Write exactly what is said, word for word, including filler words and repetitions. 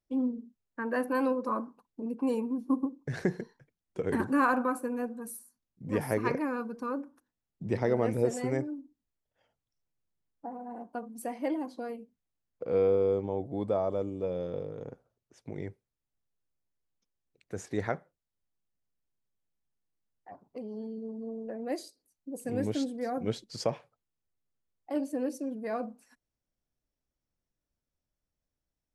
مم. عندها أسنان وبتعض الاتنين. طيب. عندها أربع سنات بس. دي نص حاجة حاجة بتعض دي حاجة من ما غير عندهاش سنان. سنان. آه طب سهلها شوية. آه موجودة على ال اسمه ايه، تسريحة. المشط، بس المشط مش مشت بيعض. مشت صح. أي بس المشط مش بيعض.